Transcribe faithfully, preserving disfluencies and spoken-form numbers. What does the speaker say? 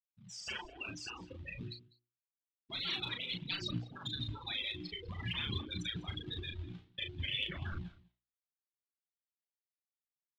Someone something. Well, yeah, I mean, that's of course is related to our hamlet, as I fucking did it. It made our